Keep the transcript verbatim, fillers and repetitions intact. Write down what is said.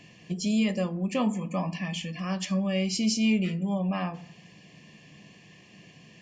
基业的无政府状态使它成为西西里诺曼